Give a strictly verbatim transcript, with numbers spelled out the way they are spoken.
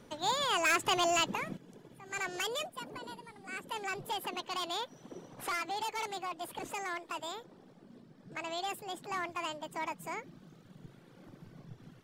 Last time వెళ్ళినట్టు. So మనం మన్యం చెప్పనేది మనం లాస్ట్ టైం లంచ్ చేసాం ఇక్కడనే. సో ఆ వీడియో కూడా మీకు డిస్క్రిప్షన్లో ఉంటుంది, మన వీడియోస్ లిస్ట్లో ఉంటుందండి, చూడొచ్చు.